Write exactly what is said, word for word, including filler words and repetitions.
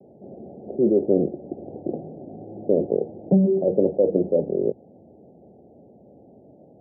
two different samples, like in a second sample.